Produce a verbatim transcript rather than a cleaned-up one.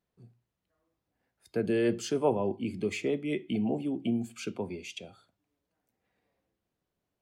Wtedy przywołał ich do siebie i mówił im w przypowieściach.